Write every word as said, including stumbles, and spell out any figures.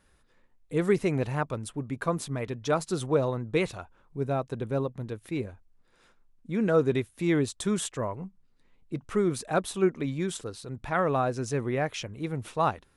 Everything that happens would be consummated just as well and better without the development of fear. You know that if fear is too strong, it proves absolutely useless and paralyzes every action, even flight.